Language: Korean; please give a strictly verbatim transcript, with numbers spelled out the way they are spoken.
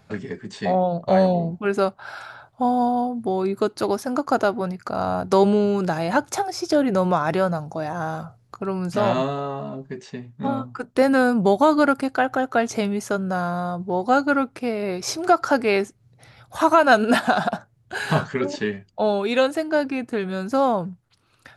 그게 그치. 어 어. 아이고. 그래서 어 뭐 이것저것 생각하다 보니까 너무 나의 학창 시절이 너무 아련한 거야. 그러면서 아 그치. 아 어. 그때는 뭐가 그렇게 깔깔깔 재밌었나. 뭐가 그렇게 심각하게 화가 났나. 아 그렇지. 어 이런 생각이 들면서